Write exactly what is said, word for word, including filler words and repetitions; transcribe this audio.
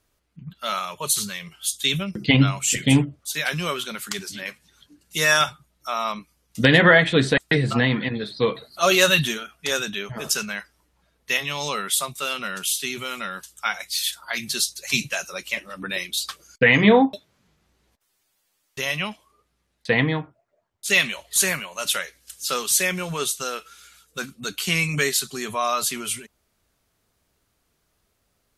uh, what's his name? Stephen? King? No, shoot. King? See, I knew I was going to forget his name. Yeah. Um, they never actually say his name in this book. Oh, yeah, they do. Yeah, they do. Oh. It's in there. Daniel or something or Stephen or I, I just hate that that I can't remember names. Samuel? Daniel? Samuel? Samuel. Samuel, that's right. So Samuel was the, the, the king, basically, of Oz. He was